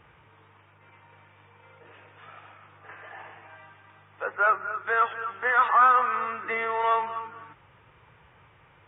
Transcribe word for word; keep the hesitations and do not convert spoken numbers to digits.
فسبح بحمد ربك